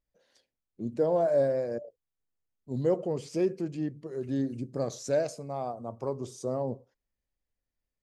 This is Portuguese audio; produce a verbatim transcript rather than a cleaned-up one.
Então, é, o meu conceito de, de, de processo na, na produção